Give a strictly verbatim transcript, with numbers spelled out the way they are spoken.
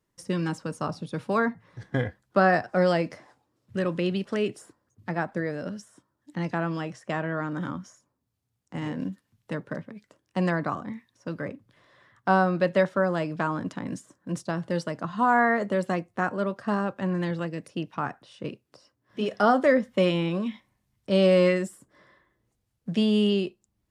assume that's what saucers are for. But, or like little baby plates. I got three of those. And I got them like scattered around the house. And they're perfect. And they're a dollar. So great. Um, but they're for like Valentine's and stuff. There's like a heart. There's like that little cup. And then there's like a teapot shaped. The other thing is the